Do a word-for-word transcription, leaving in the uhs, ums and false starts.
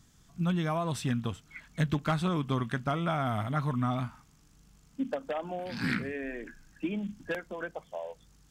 no llegaba a doscientos. En tu caso, doctor, ¿qué tal la, la jornada? Y pasamos eh, sin ser sobrepasados.